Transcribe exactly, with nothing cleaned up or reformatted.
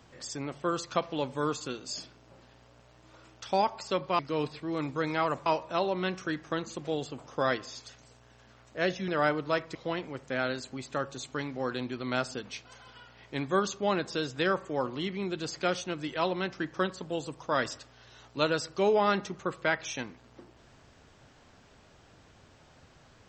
in the first couple of verses, talks about, go through and bring out about elementary principles of Christ. As you know, I would like to point with that as we start to springboard into the message. In verse one, it says, therefore, leaving the discussion of the elementary principles of Christ, let us go on to perfection.